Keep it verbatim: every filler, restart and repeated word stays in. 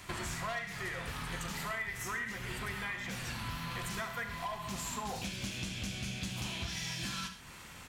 It's a trade deal. It's a trade agreement between nations. It's nothing of the sort.